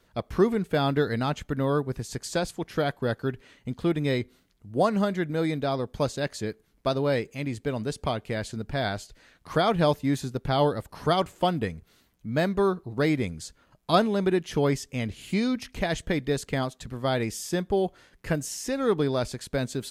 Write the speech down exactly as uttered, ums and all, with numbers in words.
a proven founder and entrepreneur with a successful track record, including a one hundred million dollars plus exit. By the way, Andy's been on this podcast in the past. CrowdHealth uses the power of crowdfunding, member ratings, unlimited choice, and huge cash pay discounts to provide a simple, considerably less expensive